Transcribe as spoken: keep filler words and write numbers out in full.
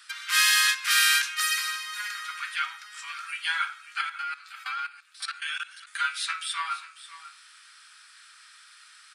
ข้าพเจ้าขออนุญาตทางรัฐบาลเสนอการซักซ้อน